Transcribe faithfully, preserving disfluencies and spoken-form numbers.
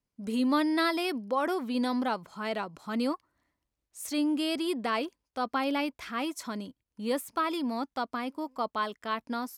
भीमन्नाले बडो विनम्र भएर भन्यो, श्रीङ्गेरी दाइ, तपाईँलाई थाहै छ नि, यसपालि म तपाईँको कपाल काट्न